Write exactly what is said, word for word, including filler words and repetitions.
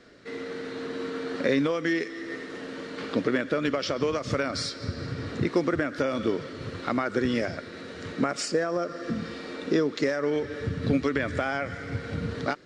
Em nome, cumprimentando o embaixador da França e cumprimentando a madrinha Marcela, eu quero cumprimentar